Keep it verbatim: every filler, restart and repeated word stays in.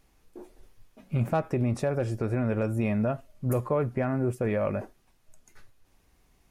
Infatti l'incerta situazione dell'azienda bloccò il piano industriale.